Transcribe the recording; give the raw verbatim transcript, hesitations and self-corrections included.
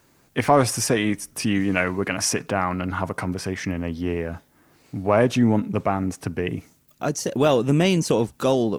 If I was to say to you, you know, we're going to sit down and have a conversation in a year, where do you want the band to be? I'd say, well, the main sort of goal